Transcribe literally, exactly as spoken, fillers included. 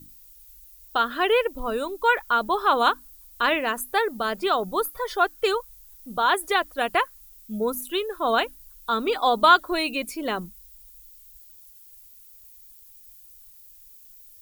পাহাড়ের ভয়ঙ্কর আবহাওয়া আর রাস্তার বাজে অবস্থা সত্ত্বেও বাস যাত্রাটা মসৃণ হওয়ায় আমি অবাক হয়ে গেছিলাম!